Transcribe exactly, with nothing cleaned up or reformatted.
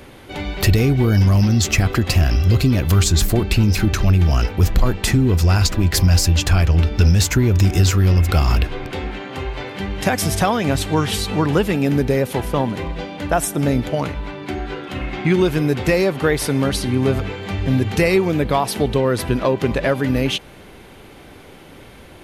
Today we're in Romans chapter ten, looking at verses fourteen through twenty-one, with part two of last week's message titled, The Mystery of the Israel of God. The text is telling us we're, we're living in the day of fulfillment. That's the main point. You live in the day of grace and mercy. You live in the day when the gospel door has been opened to every nation.